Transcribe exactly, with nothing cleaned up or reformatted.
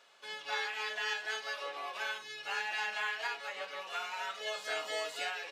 Para la lámpara uno va, para la lámpara y otro vamos a josear.